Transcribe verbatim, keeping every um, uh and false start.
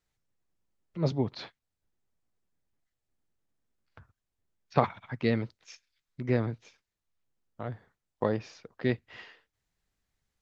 مظبوط. صح، جامد. جامد. طيب. كويس، اوكي.